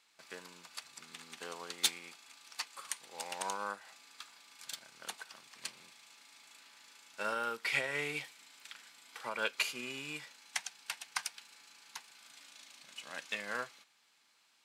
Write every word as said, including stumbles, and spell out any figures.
I've been Billy Core. Uh, no company. Okay. Product key. That's right there.